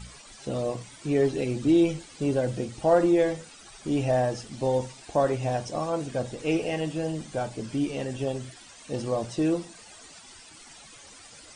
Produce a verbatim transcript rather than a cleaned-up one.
So here's A B. He's our big partier. He has both party hats on. He's got the A antigen, got the B antigen as well too.